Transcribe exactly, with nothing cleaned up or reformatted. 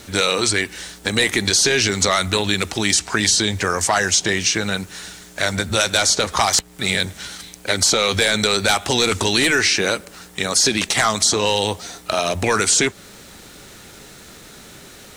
does. They they making decisions on building a police precinct or a fire station, and and that that stuff costs money, and and so then the, that political leadership, you know, city council, uh, board of super.